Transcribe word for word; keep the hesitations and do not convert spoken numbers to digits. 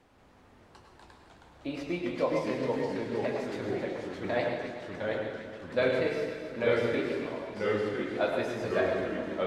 Each speech drops into the text. Okay? Okay? Notice no speech. No speech. As this is a text.